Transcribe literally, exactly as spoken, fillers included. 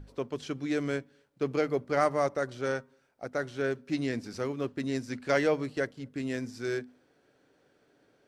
To potrzebujemy dobrego prawa, a także, a także pieniędzy, zarówno pieniędzy krajowych, jak i pieniędzy